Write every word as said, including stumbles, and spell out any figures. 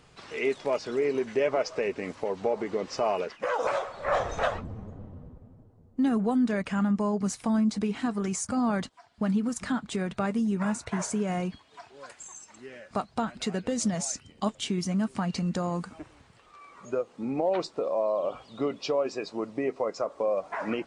It was really devastating for Bobby Gonzalez. No wonder Cannonball was found to be heavily scarred when he was captured by the U S P C A. But back to the business of choosing a fighting dog. The most uh, good choices would be, for example, Nick